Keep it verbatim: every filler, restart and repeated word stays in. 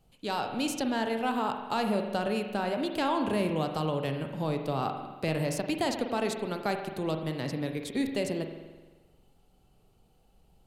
Ja mistä määrin raha aiheuttaa riitaa ja mikä on reilua taloudenhoitoa perheessä? Pitäisikö pariskunnan kaikki tulot mennä esimerkiksi yhteiselle